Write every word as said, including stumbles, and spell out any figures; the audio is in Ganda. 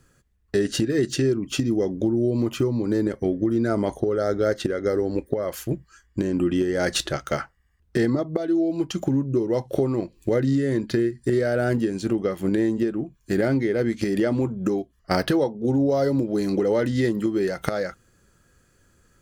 Ekire ekyeru kiri waggulu w'omuti omunene ogulina amakoola aga kiragala omukwafu n'enduli eya kitaka. Emabbali w'omuti ku ludda olwa kkono waliyo ente eya langi enzirugavu n'enjeru era ng'erabika erya muddo, ate waggulu waayo mu bwengula waliyo enjuba eyakaayaka.